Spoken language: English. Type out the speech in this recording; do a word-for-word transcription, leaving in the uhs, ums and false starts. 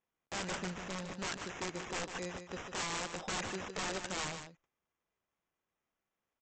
Anderson seems not to see the focus, the star, the horses, or the car.